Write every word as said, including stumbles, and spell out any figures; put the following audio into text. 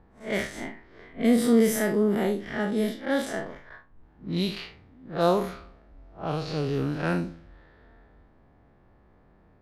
entzun gai abiesta, nik gaur arratsalde honetan